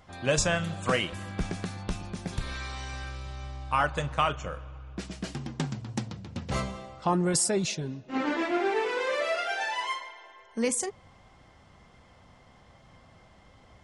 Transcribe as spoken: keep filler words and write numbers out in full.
Lesson three. Art and Culture. Conversation. Listen.